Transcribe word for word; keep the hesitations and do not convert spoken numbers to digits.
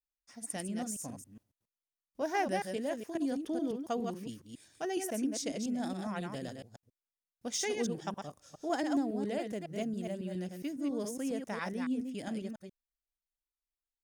حسن نصا. وهذا خلاف يطول القول فيه وليس من شأننا أن نعرض له. والشيء المحقق هو أن ولاة الدم لم ينفذوا وصية علي في أمر